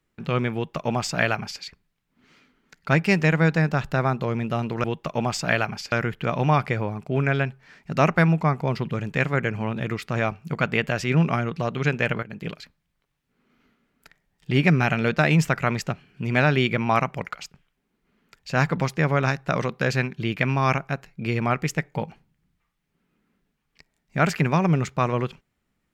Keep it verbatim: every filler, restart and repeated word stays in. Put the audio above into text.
toimivuutta omassa elämässäsi. Kaikkeen terveyteen tähtäävään toimintaan tulee toimivuutta omassa elämässä ja ryhtyä omaa kehoaan kuunnellen ja tarpeen mukaan konsultoiden terveydenhuollon edustajaa, joka tietää sinun ainutlaatuisen terveydentilasi. Liikemäärän löytää Instagramista nimellä Liikemaara podcast. Sähköpostia voi lähettää osoitteeseen liikemaara at gmail piste com. Jarskin valmennuspalvelut